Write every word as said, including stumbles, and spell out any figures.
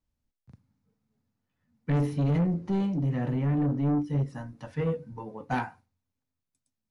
Presidente de la Real Audiencia de Santa Fe, Bogotá.